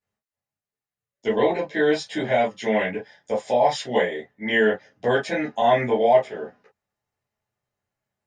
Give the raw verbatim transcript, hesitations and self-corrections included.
The road appears to have joined the Fosse Way near Bourton-on-the-Water.